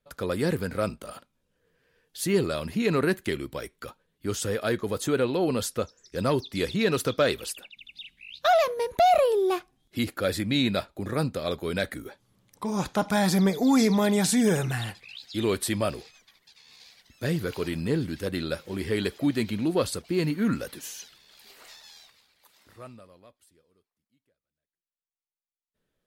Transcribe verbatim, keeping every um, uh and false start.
matkalla järven rantaan. Siellä on hieno retkeilypaikka, jossa he aikovat syödä lounasta ja nauttia hienosta päivästä. Olemme perillä, hihkaisi Miina, kun ranta alkoi näkyä. Kohta pääsemme uimaan ja syömään, iloitsi Manu. Päiväkodin Nelly-tädillä oli heille kuitenkin luvassa pieni yllätys. Rannalla lapsia odotti ikävä.